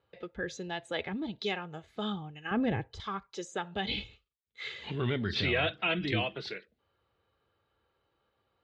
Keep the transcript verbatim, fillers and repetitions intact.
a person that's like, I'm going to get on the phone and I'm going to talk to somebody. Remember, see, I, I'm the opposite.